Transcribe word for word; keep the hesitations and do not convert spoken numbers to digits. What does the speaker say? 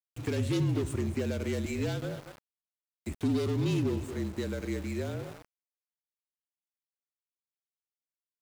distrayendo frente a la realidad, estoy dormido frente a la realidad.